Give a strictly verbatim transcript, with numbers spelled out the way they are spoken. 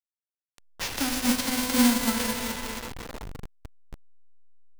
Что означает виноват?